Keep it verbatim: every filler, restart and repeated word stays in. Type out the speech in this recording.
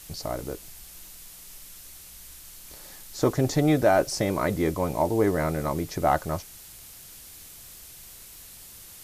inside of it. So continue that same idea going all the way around, and I'll meet you back and I'll